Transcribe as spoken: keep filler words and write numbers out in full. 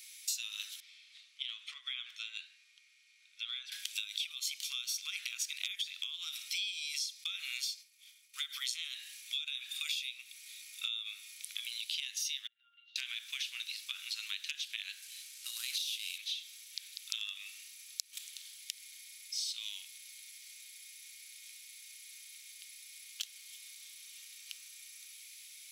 uh, you know, programmed the the, the Q L C Plus light desk, and actually all of these buttons represent what I'm pushing. Um, I mean, you can't see it right now. Each time I push one of these buttons on my touchpad, the lights change. Um, so,